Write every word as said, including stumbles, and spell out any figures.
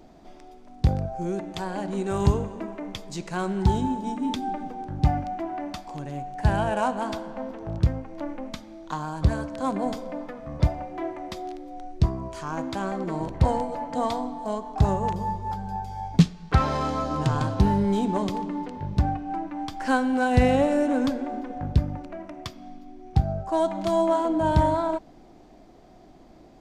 二人の時間にこれからはあなたもただの男、何にも考えることはない。